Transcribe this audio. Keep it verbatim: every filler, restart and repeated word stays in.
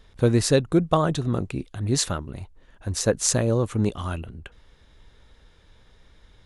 So they said goodbye to the monkey and his family and set sail from the island.